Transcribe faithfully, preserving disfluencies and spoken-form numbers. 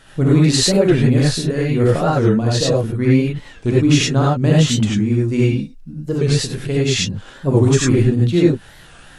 When we discovered him yesterday, your father and myself agreed that we should not mention to you the, the mystification of which we had been duped.